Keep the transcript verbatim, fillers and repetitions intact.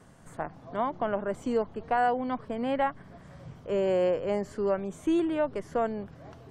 ¿no? Con los residuos que cada uno genera eh, en su domicilio, que son